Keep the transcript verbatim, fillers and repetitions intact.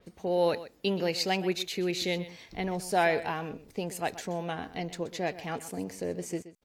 support, English language tuition, and also um, things like trauma and torture counselling services.